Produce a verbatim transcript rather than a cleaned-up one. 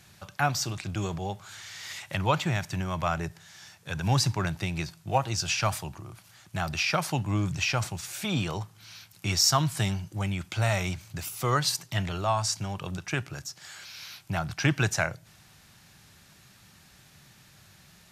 absolutely doable. And what you have to know about it, uh, the most important thing is, what is a shuffle groove? Now, the shuffle groove, the shuffle feel, is something when you play the first and the last note of the triplets. Now, the triplets are